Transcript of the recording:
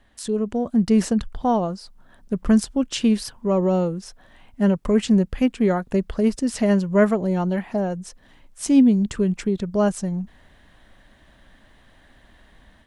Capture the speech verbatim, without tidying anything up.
suitable and decent applause. The principal chiefs arose, and approaching the patriarch, they placed his hands reverently on their heads, seeming to entreat a blessing.